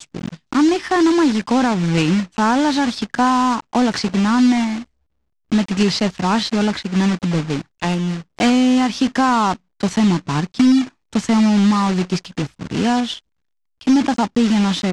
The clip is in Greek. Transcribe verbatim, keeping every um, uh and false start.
Αν είχα ένα μαγικό ραβδί, θα άλλαζα αρχικά, όλα ξεκινάνε με την κλισέ φράση, όλα ξεκινάνε με τον παιδί. Ε, αρχικά το θέμα πάρκινγκ, το θέμα οδικής κυκλοφορίας και μετά θα πήγαινα σε